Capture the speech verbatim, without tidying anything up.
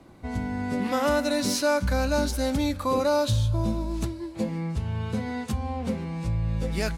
Madre, sácalas de mi corazón.